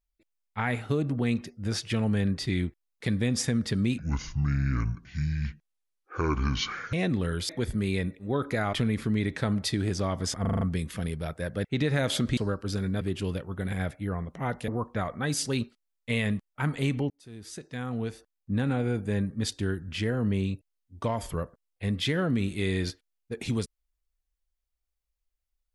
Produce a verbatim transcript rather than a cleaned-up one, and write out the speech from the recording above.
I hoodwinked this gentleman to convince him to meet with me, and he had his handlers with me and work out opportunity for me to come to his office. I'm being funny about that, but he did have some people represent an individual that we're going to have here on the podcast. It worked out nicely, and I'm able to sit down with none other than Mister Jeremy Gawthrop. And Jeremy is, he was